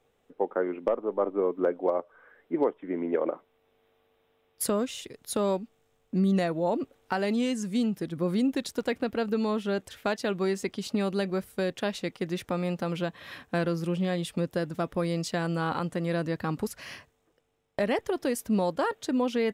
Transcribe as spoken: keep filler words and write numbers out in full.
Epoka już bardzo, bardzo odległa i właściwie miniona. Coś, co minęło, ale nie jest vintage, bo vintage to tak naprawdę może trwać albo jest jakieś nieodległe w czasie. Kiedyś pamiętam, że rozróżnialiśmy te dwa pojęcia na antenie Radia Campus. Retro to jest moda, czy może